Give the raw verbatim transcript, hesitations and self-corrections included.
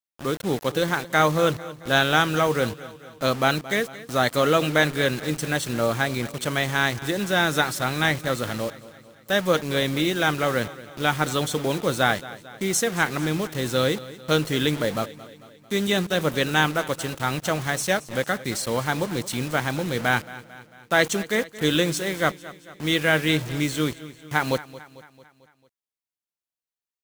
Đối thủ có thứ hạng cao hơn là Lam Lauren ở bán kết giải cầu lông Belgian International hai không hai hai diễn ra rạng sáng nay theo giờ Hà Nội. Tay vợt người Mỹ Lam Lauren là hạt giống số bốn của giải khi xếp hạng năm mươi mốt thế giới, hơn Thùy Linh bảy bậc. Tuy nhiên, tay vợt Việt Nam đã có chiến thắng trong hai set với các tỷ số hai mươi mốt mười chín và hai mươi mốt mười ba. Tại chung kết, Thùy Linh sẽ gặp Mirari Mizui hạng một